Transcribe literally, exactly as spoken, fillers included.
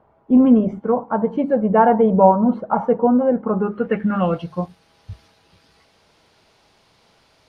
Il ministro ha deciso di dare dei bonus a seconda del prodotto tecnologico.